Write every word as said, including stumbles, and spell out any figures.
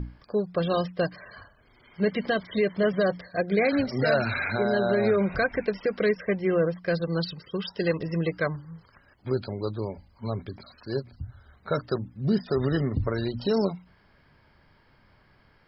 Пожалуйста, на пятнадцать лет назад оглянемся да. и назовем, как это все происходило, расскажем нашим слушателям, землякам. В этом году нам пятнадцать лет. Как-то быстро время пролетело.